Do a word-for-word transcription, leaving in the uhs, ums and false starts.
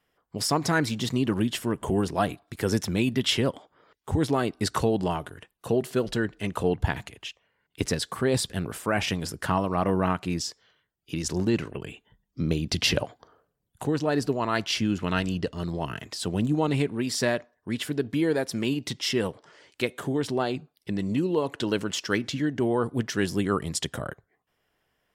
Well, sometimes you just need to reach for a Coors Light because it's made to chill. Coors Light is cold lagered, cold filtered, and cold packaged. It's as crisp and refreshing as the Colorado Rockies. It is literally made to chill. Coors Light is the one I choose when I need to unwind. So when you want to hit reset, reach for the beer that's made to chill. Get Coors Light in the new look delivered straight to your door with Drizzly or Instacart.